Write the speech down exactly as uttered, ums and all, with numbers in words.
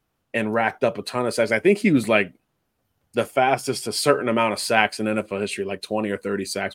and racked up a ton of sacks. I think he was like the fastest a certain amount of sacks in N F L history, like twenty or thirty sacks